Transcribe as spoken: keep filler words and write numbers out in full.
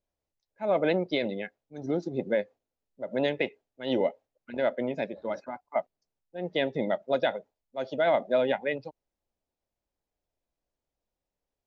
ถ้าเราไปเล่นเกมอย่างเงี้ยมันจะรู้สึกผิดเว้ยแบบมันยังติดมาอยู่อ่ะมันจะแบบเป็นนิสัยติดตัวใช่ปะแบบเล่นเกมถึงแบบเราจากเราคิดว่าแบบเราอยากเล่นช่วง